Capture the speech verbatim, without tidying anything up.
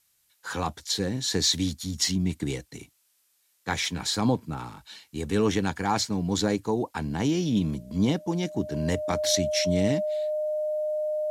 Chlapce se svítícími květy. Kašna samotná je vyložena krásnou mozaikou a na jejím dně poněkud nepatřičně